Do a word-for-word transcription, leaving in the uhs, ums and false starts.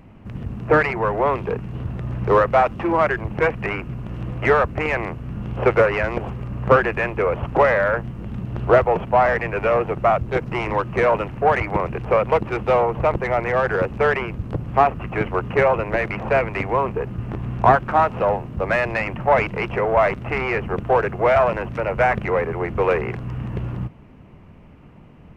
thirty were wounded. There were about two hundred fifty European civilians herded into a square. Rebels fired into those, about fifteen were killed and forty wounded. So it looks as though something on the order of thirty hostages were killed and maybe seventy wounded. Our consul, the man named Hoyt, H O Y T, is reported well and has been evacuated, we believe.